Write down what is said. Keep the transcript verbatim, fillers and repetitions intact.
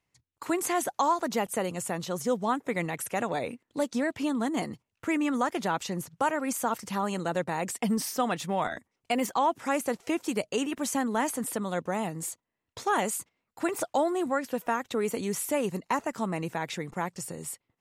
Quince has all the jet-setting essentials you'll want for your next getaway, like European linen, premium luggage options, buttery soft Italian leather bags, and so much more. And is all priced at fifty to eighty percent less than similar brands. Plus, Quince only works with factories that use safe and ethical manufacturing practices.